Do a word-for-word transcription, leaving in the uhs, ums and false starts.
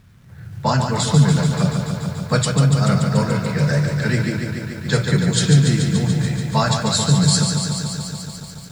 पांच वर्षों में लगभग पचपन अरब डॉलर की अदायगी करेगी, जबकि मुस्लिम लीग नून ने पांच वर्षों में